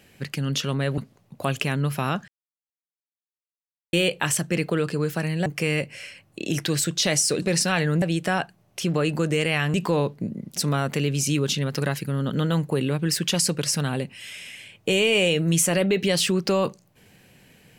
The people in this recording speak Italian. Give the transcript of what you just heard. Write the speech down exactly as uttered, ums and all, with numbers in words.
perché non ce l'ho mai avuto qualche anno fa, e a sapere quello che vuoi fare nella anche il tuo successo, il personale, non da vita, ti vuoi godere anche, dico insomma televisivo, cinematografico, non, non è quello, è proprio il successo personale. E mi sarebbe piaciuto